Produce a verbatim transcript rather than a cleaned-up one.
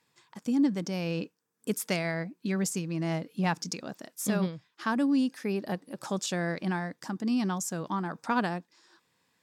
at the end of the day, it's there, you're receiving it, you have to deal with it. So mm-hmm. how do we create a, a culture in our company and also on our product